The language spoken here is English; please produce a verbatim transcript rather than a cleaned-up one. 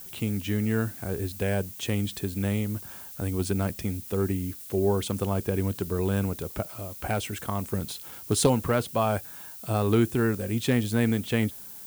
King Junior Uh, his dad changed his name. I think it was in nineteen thirty-four or something like that. He went to Berlin, went to a uh, pastor's conference, was so impressed by uh, Luther that he changed his name, then changed